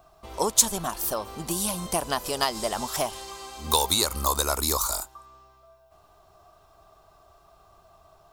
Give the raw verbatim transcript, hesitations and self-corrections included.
ocho de marzo, Día Internacional de la Mujer. Gobierno de La Rioja.